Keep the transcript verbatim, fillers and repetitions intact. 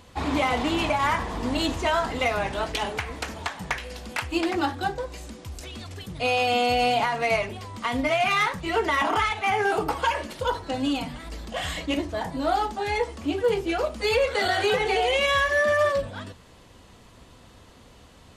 Yadira Nicho León, aplausos. ¿Tienes mascotas? Eh, a ver, Andrea tiene una rata en su cuarto. Tenía. ¿Ya no está? No, pues, ¿quién falleció? Sí, te lo dije.